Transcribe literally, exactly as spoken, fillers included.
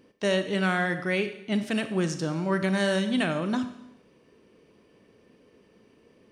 that in our great infinite wisdom, we're going to, you know, not